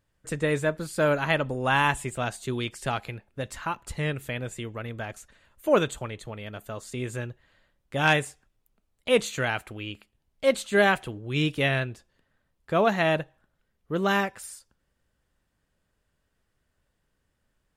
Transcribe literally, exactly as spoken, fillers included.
Today's episode, I had a blast these last two weeks talking the top ten fantasy running backs for the twenty twenty N F L season. Guys, it's draft week. It's draft weekend. Go ahead, relax,